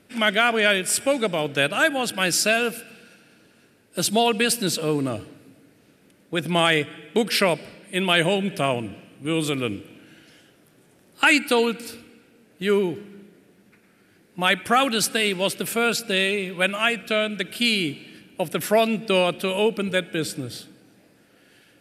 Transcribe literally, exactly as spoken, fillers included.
Sigmar Gabriel spoke about that. I was myself a small business owner with my bookshop in my hometown, Würselen. I told you my proudest day was the first day when I turned the key of the front door to open that business.